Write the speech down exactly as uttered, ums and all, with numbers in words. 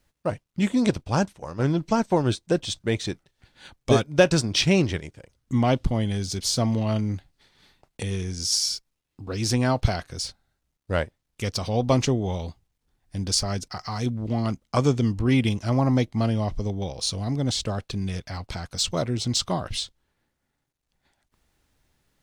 Right. You can get the platform. I mean, the platform is, that just makes it, but that, that doesn't change anything. My point is, if someone is raising alpacas, right, gets a whole bunch of wool and decides, I, I want, other than breeding, I want to make money off of the wool. So I'm going to start to knit alpaca sweaters and scarves.